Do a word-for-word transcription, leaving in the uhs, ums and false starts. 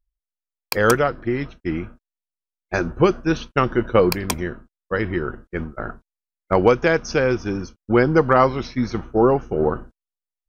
error.php, and put this chunk of code in here, right here, in there. Now what that says is when the browser sees a four oh four,